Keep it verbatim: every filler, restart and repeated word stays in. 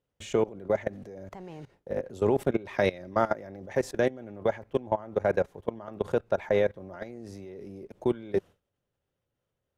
الشغل الواحد تمام ظروف الحياه مع يعني بحس دايما ان الواحد طول ما هو عنده هدف وطول ما عنده خطه لحياته انه عايز ي... ي... كل